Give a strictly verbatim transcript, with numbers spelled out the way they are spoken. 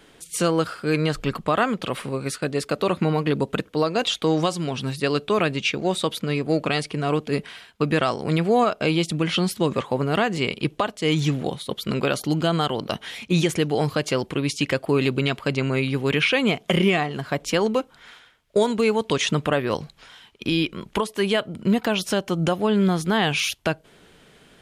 Целых несколько параметров, исходя из которых мы могли бы предполагать, что возможно сделать то, ради чего, собственно, его украинский народ и выбирал. У него есть большинство в Верховной Раде, и партия его, собственно говоря, слуга народа. И если бы он хотел провести какое-либо необходимое его решение, реально хотел бы, он бы его точно провел. И просто я, мне кажется, это довольно, знаешь, так